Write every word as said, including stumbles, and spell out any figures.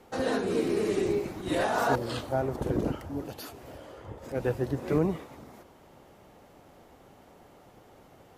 Kalau cerita mudah tuh. Ada segitu nih.